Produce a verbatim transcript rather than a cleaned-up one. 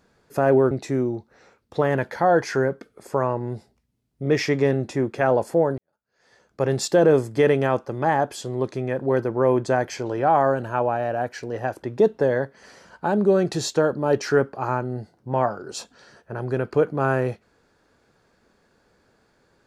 If I were to plan a car trip from Michigan to California, but instead of getting out the maps and looking at where the roads actually are and how I'd actually have to get there, I'm going to start my trip on Mars. And I'm going to put my